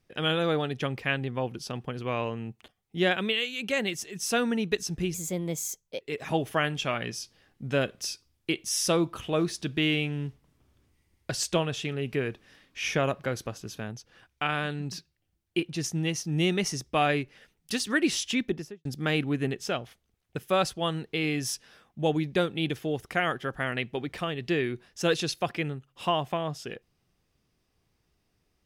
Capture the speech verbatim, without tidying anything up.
I mean, I know I wanted John Candy involved at some point as well, and yeah, I mean, again, it's it's so many bits and pieces in this it, whole franchise that it's so close to being astonishingly good. Shut up, Ghostbusters fans. And it just near misses by just really stupid decisions made within itself. The first one is, well, we don't need a fourth character apparently, but we kind of do, so let's just fucking half-arse it.